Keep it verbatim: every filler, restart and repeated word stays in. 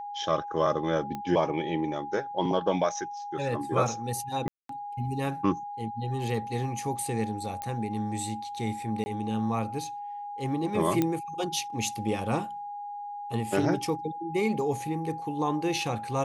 şarkı var mı ya bir düet var mı Eminem'de? Onlardan bahset istiyorsan Evet var. biraz. Mesela Eminem, Hı. Eminem'in raplerini çok severim zaten. Benim müzik keyfimde Eminem vardır. Eminem'in Tamam. filmi falan çıkmıştı bir ara. Hani filmi Aha. çok önemli değil de o filmde kullandığı şarkılar